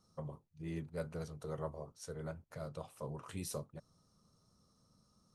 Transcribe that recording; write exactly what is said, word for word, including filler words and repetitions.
طبعا دي بجد لازم تجربها، سريلانكا تحفة ورخيصة يعني.